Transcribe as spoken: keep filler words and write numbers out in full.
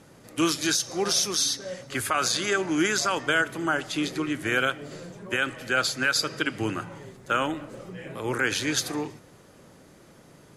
dos discursos que fazia o Luiz Alberto Martins de Oliveira dentro dessa, nessa tribuna. Então, o registro